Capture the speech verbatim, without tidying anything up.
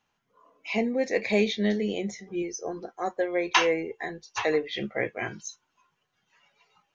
Henwood occasionally interviews on other radio and television programs.